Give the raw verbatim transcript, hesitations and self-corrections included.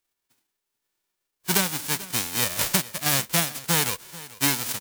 twenty sixteen, yeah.